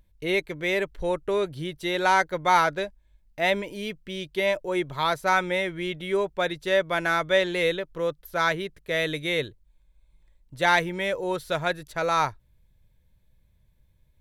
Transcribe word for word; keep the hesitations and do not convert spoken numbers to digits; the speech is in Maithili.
एक बेर फोटो घिचेलाक बाद एमइपीकेँ ओहि भाषामे वीडियो परिचय बनाबय लेल प्रोत्साहित कयल गेल, जाहिमे ओ सहज छलाह।